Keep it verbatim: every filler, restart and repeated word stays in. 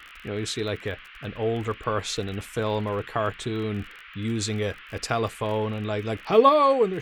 You know, you see like a an older person in a film or a cartoon using a, a telephone and like like hello, and they're